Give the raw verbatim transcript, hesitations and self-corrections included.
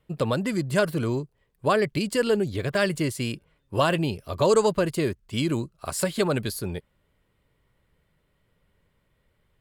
కొంతమంది విద్యార్థులు వాళ్ళ టీచర్లను ఎగతాళి చేసి, వారిని అగౌరవపరిచే తీరు అసహ్యమనిపిస్తుంది.